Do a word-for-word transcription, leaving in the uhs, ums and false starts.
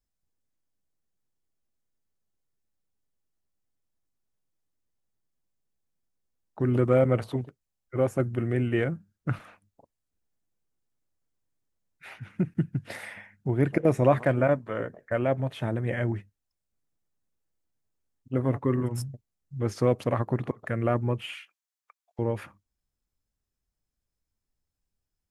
كل ده مرسوم في راسك بالملي ها؟ وغير كده صلاح كان لاعب كان لاعب ماتش عالمي قوي. ليفر كله. بس هو بصراحة كورتوا كان لاعب ماتش خرافي.